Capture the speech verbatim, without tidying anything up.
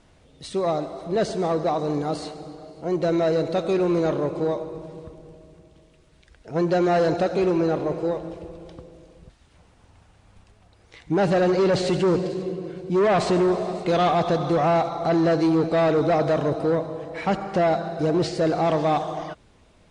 سؤال: نسمع بعض الناس عندما ينتقل من الركوع عندما ينتقل من الركوع مثلا إلى السجود يواصل قراءة الدعاء الذي يقال بعد الركوع حتى يمس الأرض